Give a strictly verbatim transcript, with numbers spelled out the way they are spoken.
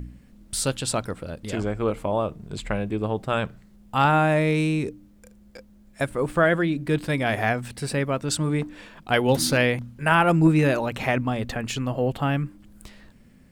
Such a sucker for that. Yeah. That's exactly what Fallout is trying to do the whole time. I, for every good thing I have to say about this movie, I will say not a movie that like had my attention the whole time.